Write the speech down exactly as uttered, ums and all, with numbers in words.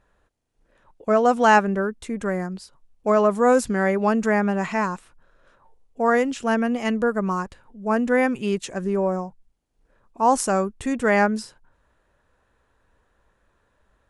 Oil of lavender, two drams. Oil of rosemary, one dram and a half. Orange, lemon, and bergamot, one dram each of the oil. Also, two drams